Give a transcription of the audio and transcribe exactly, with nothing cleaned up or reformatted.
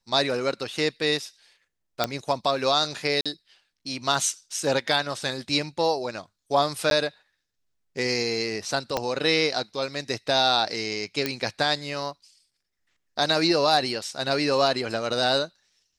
Mario Alberto Yepes, también Juan Pablo Ángel, y más cercanos en el tiempo, bueno, Juanfer, eh, Santos Borré, actualmente está eh, Kevin Castaño. Han habido varios, han habido varios, la verdad.